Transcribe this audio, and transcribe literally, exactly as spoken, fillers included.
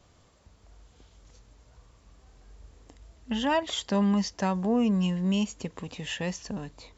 жаль что мы с тобой не вместе путешествовать